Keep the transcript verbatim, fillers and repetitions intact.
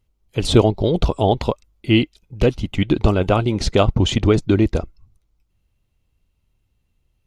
Elle se rencontre entre et d'altitude dans la Darling Scarp au sud-ouest de l'État.